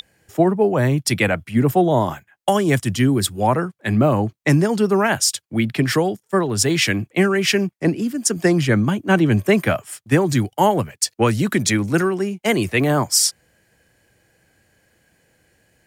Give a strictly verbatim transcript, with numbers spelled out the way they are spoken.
Affordable way to get a beautiful lawn. All you have to do is water and mow, and they'll do the rest. Weed control, fertilization, aeration, and even some things you might not even think of. They'll do all of it, while you can do literally anything else.